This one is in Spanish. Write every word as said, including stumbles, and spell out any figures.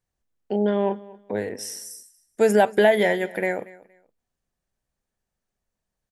No, pues, pues la playa, yo creo.